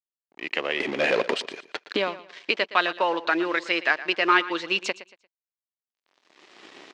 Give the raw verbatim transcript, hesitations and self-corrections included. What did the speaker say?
ikävä ihminen helposti. Että. Joo, itse paljon koulutan juuri siitä, että miten aikuiset itse